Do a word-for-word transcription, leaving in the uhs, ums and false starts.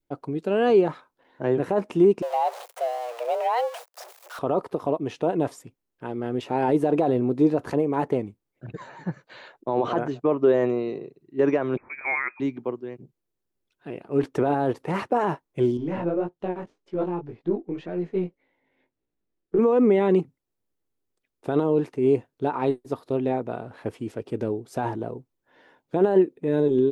الكمبيوتر ريح. ايوه. دخلت ليك لعبت جيمين رانك، خرجت خلاص مش طايق نفسي، ما- مش عايز ارجع للمدير اتخانق معاه تاني. ما هو ما حدش برضه يعني يرجع من ليج برضه يعني. أي- قلت بقى ارتاح بقى اللعبة بقى بتاعتي والعب بهدوء ومش عارف ايه. المهم يعني، فانا قلت ايه، لا عايز اختار لعبة خفيفة كده وسهلة و... فانا ال- يعني